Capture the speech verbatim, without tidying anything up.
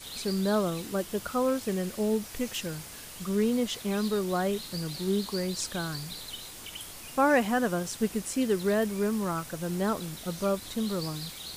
are mellow, like the colors in an old picture, greenish amber light and a blue-gray sky. Far ahead of us, we could see the red rim rock of a mountain above timberline.